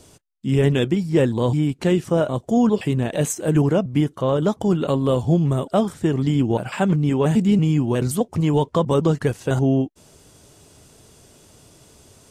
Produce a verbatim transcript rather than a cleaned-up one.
يا نبي الله كيف أقول حين أسأل ربي؟ قال قل اللهم أغفر لي وارحمني واهدني وارزقني، وقبض كفه.